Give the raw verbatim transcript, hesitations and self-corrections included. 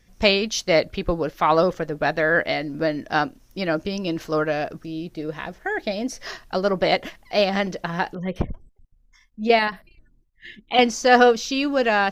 page that people would follow for the weather. And when, um, you know, being in Florida, we do have hurricanes a little bit. And uh, like, yeah. And so she would uh,